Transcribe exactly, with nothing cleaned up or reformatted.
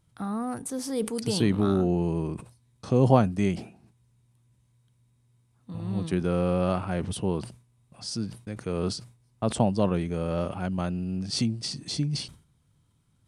啊，这是一部电影吗？这是一部科幻电影，嗯、我觉得还不错，是那个他创造了一个还蛮新新奇